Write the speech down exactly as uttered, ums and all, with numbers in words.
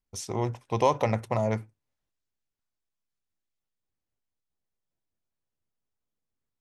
بس قلت كنت متوقع انك تكون عارف.